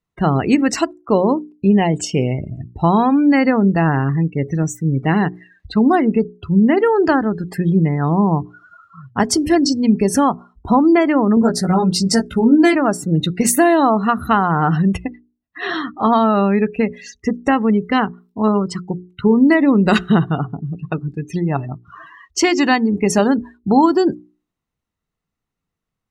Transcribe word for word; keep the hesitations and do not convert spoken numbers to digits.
더 이 부 첫 곡 이날치의 범 내려온다 함께 들었습니다. 정말 이게 돈 내려온다로도 들리네요. 아침 편지님께서 범 내려오는 것처럼 진짜 돈 내려왔으면 좋겠어요. 하하. 근데 어, 이렇게 듣다 보니까 어, 자꾸 돈 내려온다 라고도 들려요. 최주라님께서는 모든